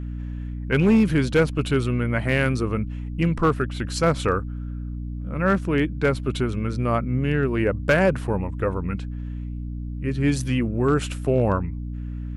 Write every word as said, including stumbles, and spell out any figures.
and leave his despotism in the hands of an imperfect successor, an earthly despotism is not merely a bad form of government, it is the worst form.